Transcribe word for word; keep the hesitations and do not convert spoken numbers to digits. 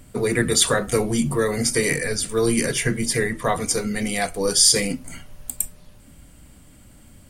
He later described the wheat-growing state as really a tributary province of Minneapolis, Saint